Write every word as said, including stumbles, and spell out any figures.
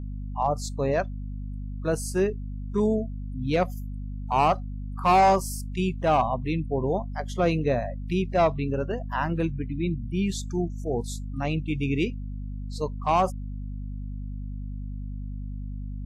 r square plus two f r cos theta அப்படின்னு போடுவோம். ஆக்சுவலா இங்க theta அப்படிங்கிறது angle between these two force ninety degree. So cos